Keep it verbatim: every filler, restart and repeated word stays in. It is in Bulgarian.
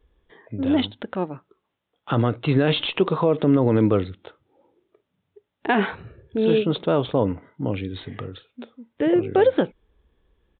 Да. Нещо такова. Ама ти знаеш, че тук хората много не бързат. А, ми... Всъщност това е условно. Може и да се бързат. Да може бързат.